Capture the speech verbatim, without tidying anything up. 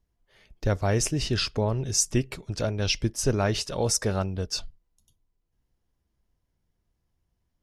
Der weißliche Sporn ist dick und an der Spitze leicht ausgerandet.